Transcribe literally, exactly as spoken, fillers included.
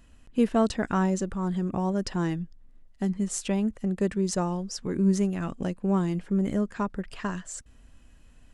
He felt her eyes upon him all the time, and his strength and good resolves were oozing out like wine from an ill-coppered cask.